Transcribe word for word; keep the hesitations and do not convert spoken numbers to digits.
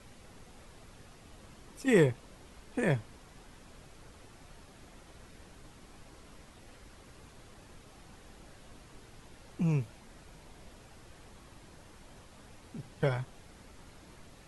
Sì, sì. Mm, ok.